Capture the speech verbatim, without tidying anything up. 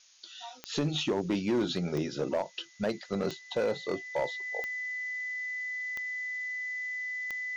Since you'll be using these a lot, make them as terse as possible.